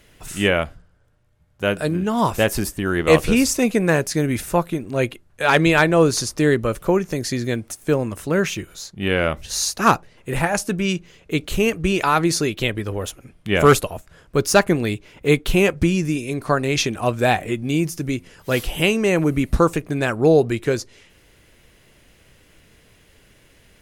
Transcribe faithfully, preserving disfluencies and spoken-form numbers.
Yeah. That, Enough. That's his theory about if this. If he's thinking that it's going to be fucking, like, I mean, I know this is theory, but if Cody thinks he's going to fill in the Flair shoes, yeah, just stop. It has to be, it can't be, obviously, it can't be the Horseman, yeah. first off. But secondly, it can't be the incarnation of that. It needs to be, like, Hangman would be perfect in that role because